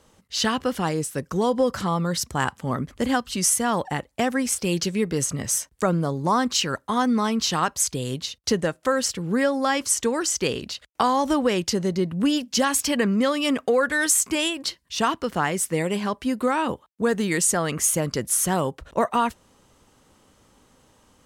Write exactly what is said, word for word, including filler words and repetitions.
Shopify is the global commerce platform that helps you sell at every stage of your business. From the launch your online shop stage to the first real-life store stage, all the way to the did we just hit a million orders stage. Shopify's there to help you grow. Whether you're selling scented soap or off